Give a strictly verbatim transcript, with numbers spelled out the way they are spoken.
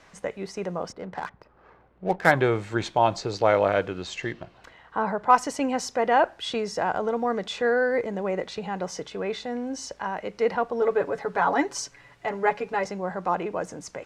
that you see the most impact. What kind of response has Lila had to this treatment? Uh, her processing has sped up. She's uh, a little more mature in the way that she handles situations. Uh, it did help a little bit with her balance and recognizing where her body was in space.